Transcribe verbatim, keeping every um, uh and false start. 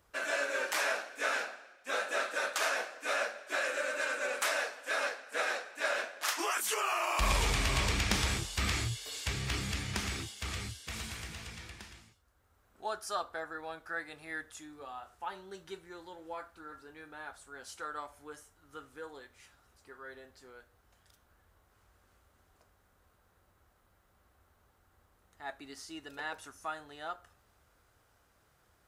What's up everyone, Craig here to uh, finally give you a little walkthrough of the new maps. We're going to start off with The Village. Let's get right into it. Happy to see the maps are finally up.